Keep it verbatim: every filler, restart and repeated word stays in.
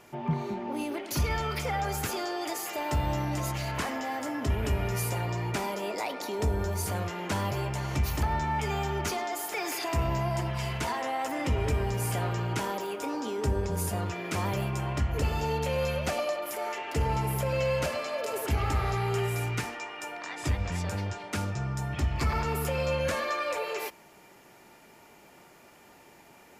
We were too close to the stars. I never knew somebody like you, somebody falling just as hard. I'd rather lose somebody than you, somebody. Maybe it's a blessing in disguise. I said so. I see my